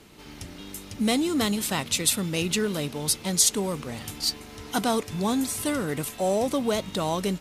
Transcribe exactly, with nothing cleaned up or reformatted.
Menu manufactures for major labels and store brands. About one-third of all the wet dog and